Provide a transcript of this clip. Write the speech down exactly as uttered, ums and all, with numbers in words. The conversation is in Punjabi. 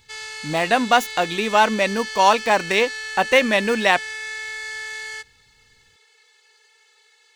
ਮੈਡਮ ਬੱਸ ਅਗਲੀ ਵਾਰ ਮੈਨੂੰ ਕਾਲ ਕਰ ਦੇ ਅਤੇ ਮੈਨੂੰ ਲੈਪ